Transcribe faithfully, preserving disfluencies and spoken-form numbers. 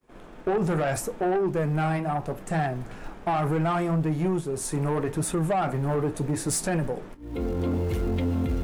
all the rest, all the nine out of ten, are relying on the users in order to survive, in order to be sustainable.